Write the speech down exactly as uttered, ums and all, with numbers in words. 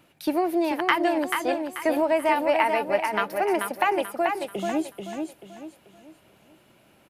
qui vont venir à domicile, que vous réservez avec votre smartphone, mais ce n'est pas des coachs juste, juste, juste.